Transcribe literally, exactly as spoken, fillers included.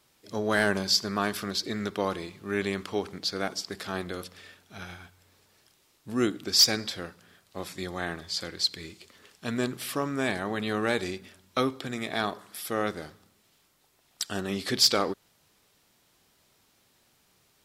awareness, the mindfulness in the body, really important. So that's the kind of uh, root, the center of the awareness, so to speak. And then from there, when you're ready, opening it out further. And you could start with